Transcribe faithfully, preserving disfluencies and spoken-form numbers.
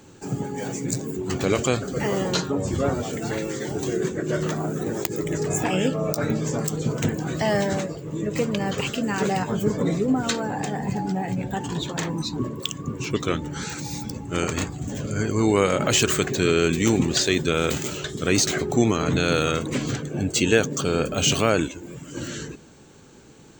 انطلقة. آه. صحيح. آه. لو كان تحكي لنا على حضوركم اليوم وأهم نقاط المشروع إن شاء الله. شكرا. آه. هو أشرفت اليوم السيدة رئيس الحكومة على انطلاق أشغال